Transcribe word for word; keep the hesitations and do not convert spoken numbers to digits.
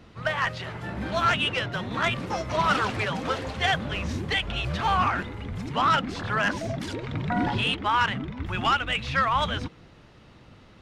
Imagine flogging a delightful water wheel with deadly sticky tar. Monstrous. Keep on him. We want to make sure all this